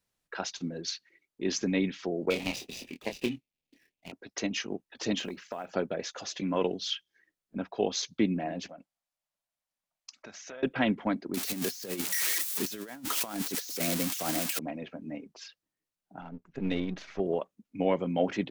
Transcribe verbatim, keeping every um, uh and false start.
customers is the need for warehouse-specific costing, and potential, potentially FIFO-based costing models, and of course, bin management. The third pain point that we tend to see is around clients expanding financial management needs. Um, the need for more of a multi,